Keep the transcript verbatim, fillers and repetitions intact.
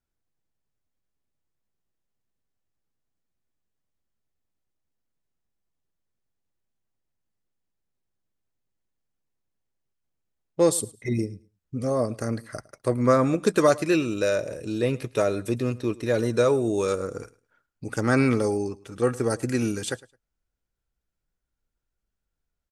بص اوكي. اه انت عندك حق. طب ما ممكن تبعتي لي ال- اللينك بتاع الفيديو اللي انت قلت لي عليه ده و... وكمان لو تقدر تبعتي لي الشكل.